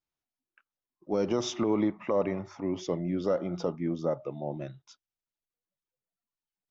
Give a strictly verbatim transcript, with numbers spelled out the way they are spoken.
We're just slowly plodding through some user interviews at the moment.